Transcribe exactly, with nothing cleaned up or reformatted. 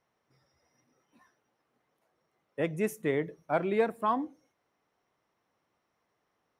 existed earlier from